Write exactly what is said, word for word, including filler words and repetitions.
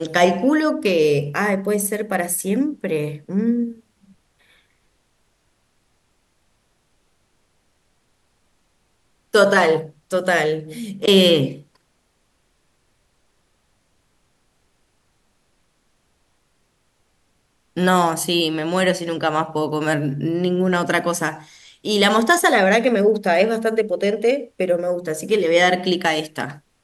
Calculo que, ay, puede ser para siempre. Mm, total, total. Eh, no, sí, me muero si nunca más puedo comer ninguna otra cosa. Y la mostaza, la verdad que me gusta, es bastante potente, pero me gusta, así que le voy a dar clic a esta.